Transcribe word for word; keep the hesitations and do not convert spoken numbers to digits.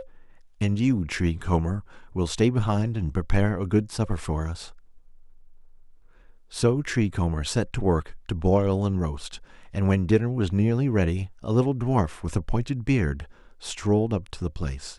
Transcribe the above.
And you, Tree Comber, will stay behind and prepare a good supper for us." So Tree Comber set to work to boil and roast, and when dinner was nearly ready, a little dwarf with a pointed beard strolled up to the place.